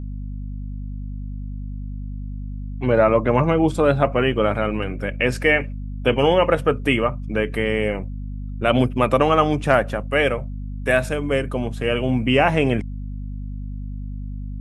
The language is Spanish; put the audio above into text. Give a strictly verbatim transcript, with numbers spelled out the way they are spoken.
Mira, lo que más me gusta de esa película realmente es que te pone una perspectiva de que la, mu- mataron a la muchacha, pero te hacen ver como si hay algún viaje en el